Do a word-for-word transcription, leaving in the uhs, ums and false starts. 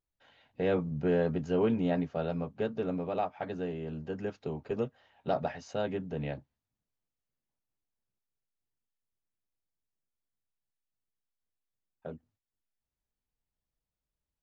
هي ب- بتزاولني يعني، فلما بجد لما بلعب حاجة زي الديد ليفت وكده، لا بحسها جدا يعني. حلو.